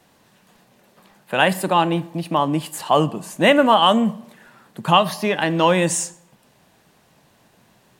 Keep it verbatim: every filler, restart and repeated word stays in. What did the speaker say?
Vielleicht sogar nicht, nicht mal nichts Halbes. Nehmen wir mal an, du kaufst dir ein neues